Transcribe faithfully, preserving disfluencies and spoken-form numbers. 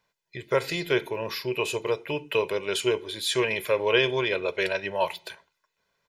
Il partito è conosciuto soprattutto per le sue posizioni favorevoli alla pena di morte.